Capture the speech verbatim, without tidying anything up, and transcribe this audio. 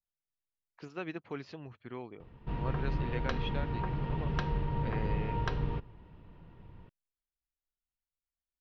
Kız da bir de polisin muhbiri oluyor. Bunlar biraz illegal işler diye gidiyor ama eee,